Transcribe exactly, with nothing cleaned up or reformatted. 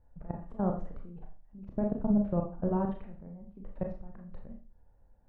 "Perhaps so," said he, and he spread upon the floor a large cover and emptied the first bag into it.